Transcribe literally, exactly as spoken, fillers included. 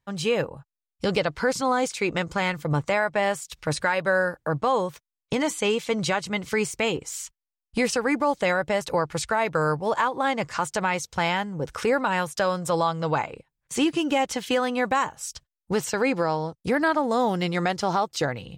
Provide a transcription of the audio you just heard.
you. You'll get a personalized treatment plan from a therapist, prescriber, or both in a safe and judgment-free space. Your Cerebral therapist or prescriber will outline a customized plan with clear milestones along the way, so you can get to feeling your best. With Cerebral, you're not alone in your mental health journey.